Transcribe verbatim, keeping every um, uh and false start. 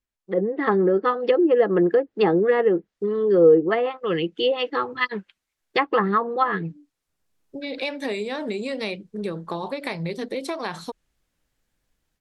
Định thần được không? Giống như là mình có nhận ra được người quen rồi này kia hay không ha? Chắc là không quá à. Nhưng em thấy nhá, nếu như ngày kiểu có cái cảnh đấy thật ấy chắc là không